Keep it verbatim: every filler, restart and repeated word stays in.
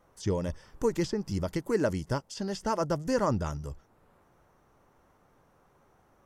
poiché sentiva che quella vita se ne stava davvero andando.